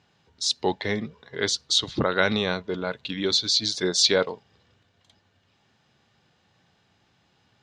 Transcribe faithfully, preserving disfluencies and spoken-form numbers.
Spokane es sufragánea de la Arquidiócesis de Seattle.